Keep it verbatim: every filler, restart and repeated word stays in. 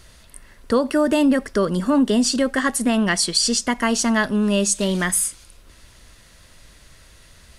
東京電力と日本原子力発電が出資した会社が運営しています。